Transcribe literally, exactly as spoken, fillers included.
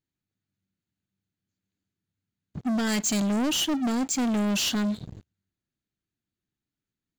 Батя Леша, батя Леша.